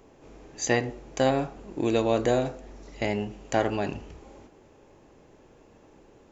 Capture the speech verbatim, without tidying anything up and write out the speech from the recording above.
Santha Uyyalawada and Tharman